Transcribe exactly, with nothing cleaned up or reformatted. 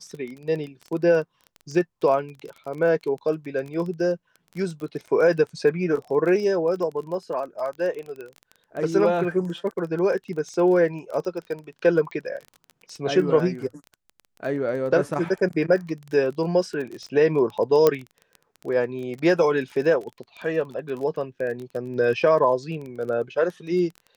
إنني الفدى زدت عن حماك وقلبي لن يهدى يثبت الفؤاد في سبيل الحرية ويدعو بالنصر على الأعداء ندى. بس أنا ممكن أكون مش فاكره دلوقتي، بس هو يعني أعتقد كان بيتكلم كده يعني، بس نشيد أيوة رهيب أيوة. يعني. ايوه ايوه ده صح. ده كان بيمجد دور مصر الإسلامي والحضاري، ويعني بيدعو للفداء والتضحية من أجل الوطن، فيعني كان شعر عظيم. أنا مش عارف ليه